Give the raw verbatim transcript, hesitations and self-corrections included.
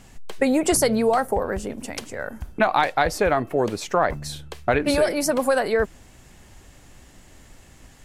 But you just said you are for regime change here. No, I, I said I'm for the strikes. I didn't but you, say... You said before that you're...